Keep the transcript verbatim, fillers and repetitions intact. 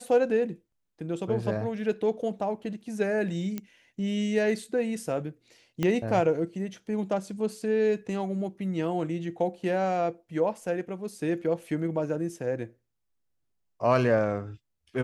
história dele, entendeu? Só pra, Pois só pra é. o diretor contar o que ele quiser ali, e é isso daí, sabe? E aí, É. cara, eu queria te perguntar se você tem alguma opinião ali de qual que é a pior série pra você, pior filme baseado em série. Olha,